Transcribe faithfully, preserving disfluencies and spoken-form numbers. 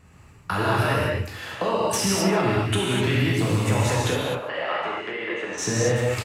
à l'arrêt. Or, si l'on regarde le taux de débit dans différents secteurs, la R A T P, la S N C F,